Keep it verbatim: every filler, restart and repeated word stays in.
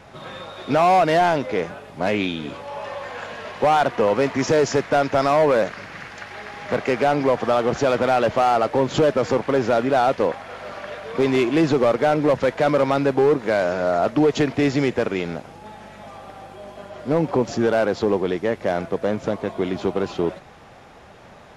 No, neanche. Mai. Quarto, ventisei settantanove, perché Gangloff dalla corsia laterale fa la consueta sorpresa di lato, quindi Lisogor, Gangloff e Cameron Mandeburg a due centesimi Terrin. Non considerare solo quelli che è accanto, pensa anche a quelli sopra e sotto.